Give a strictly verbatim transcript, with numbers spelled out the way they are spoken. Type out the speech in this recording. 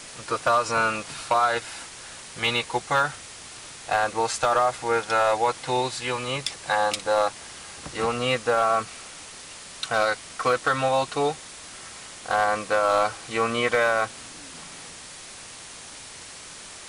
two thousand five Mini Cooper, and we'll start off with uh, what tools you'll need. And uh, you'll need uh, a clip removal tool, and uh, you'll need a